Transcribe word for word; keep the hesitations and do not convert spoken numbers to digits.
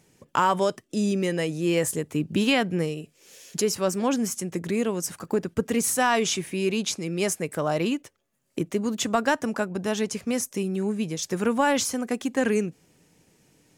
А вот именно если ты бедный, у тебя есть возможность интегрироваться в какой-то потрясающий, фееричный местный колорит, и ты, будучи богатым, как бы даже этих мест ты и не увидишь. Ты врываешься на какие-то рынки.